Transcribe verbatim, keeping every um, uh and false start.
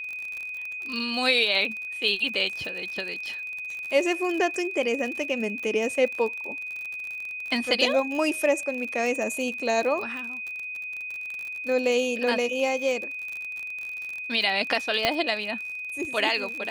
Muy bien, sí, de hecho, de hecho, de hecho. Ese fue un dato interesante que me enteré hace poco. ¿En Lo serio? tengo muy fresco en mi cabeza, sí, claro. Wow. Lo leí, lo Ah, leí ayer. Mira, de casualidades de la vida. Sí, Por sí, algo, sí, por